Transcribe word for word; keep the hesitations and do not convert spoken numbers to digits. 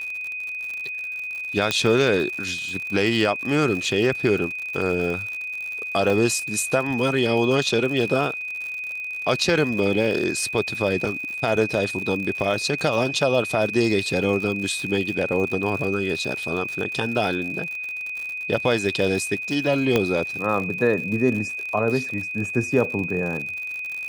Ya şöyle replay yapmıyorum, şey yapıyorum. Ee, arabesk listem var ya, onu açarım ya da açarım böyle Spotify'dan Ferdi Tayfur'dan bir parça, kalan çalar, Ferdi'ye geçer, oradan Müslüm'e gider, oradan Orhan'a geçer falan filan, kendi halinde. Yapay zeka destekli ilerliyor zaten. Ha bir de bir de list, arabesk list- listesi yapıldı yani.